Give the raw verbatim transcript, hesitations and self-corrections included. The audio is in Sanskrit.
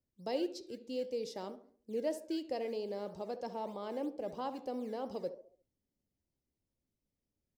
बैच् इत्येतेषां निरस्तीकरणेन भवतः मानं प्रभावितं न भवति।